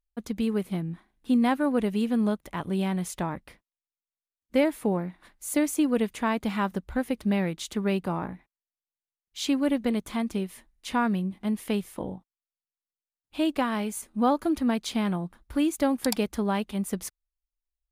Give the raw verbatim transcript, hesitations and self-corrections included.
to be with him, he never would have even looked at Lyanna Stark. Therefore, Cersei would have tried to have the perfect marriage to Rhaegar. She would have been attentive, charming, and faithful. Hey guys, welcome to my channel. Please don't forget to like and subscribe.